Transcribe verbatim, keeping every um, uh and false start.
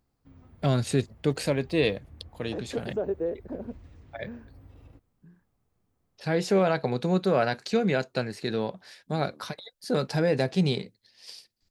あの、説得されて、これ行く説しかない。得されて。はい。最初はなんかもともとはなんか興味あったんですけど、まあ、カニスのためだけに、